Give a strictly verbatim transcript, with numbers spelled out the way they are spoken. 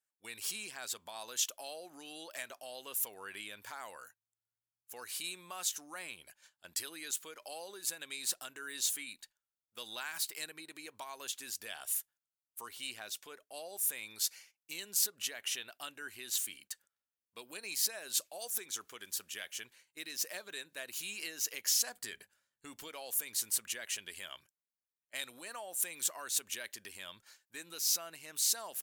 when he has abolished all rule and all authority and power. For he must reign until he has put all his enemies under his feet. The last enemy to be abolished is death, for he has put all things in subjection under his feet. But when he says all things are put in subjection, it is evident that he is accepted who put all things in subjection to him. And when all things are subjected to him, then the Son himself